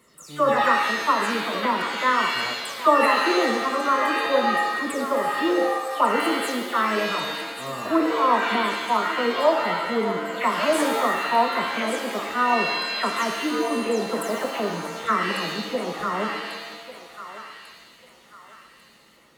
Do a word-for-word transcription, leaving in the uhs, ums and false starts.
โจทย์หลักของฝ่ายมีสองแบบค่ะโจทย์แบบที่หนึ่งนะคะน้องๆทุกคนคือเป็นโจทย์ที่ปล่อยให้คุณตีตายเลยค่ะคุณออกแบบพอร์ตโฟลิโอของคุณแต่ให้มันสอดคล้องกับคณะที่จะเข้ากับอาชีพที่คุณเรียนจบได้จะเป็นผ่านมหาวิทยาลัยเขา